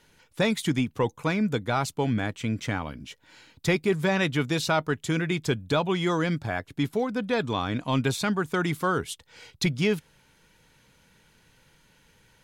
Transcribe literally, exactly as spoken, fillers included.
Thanks to the Proclaim the Gospel Matching Challenge. Take advantage of this opportunity to double your impact before the deadline on December thirty-first. To give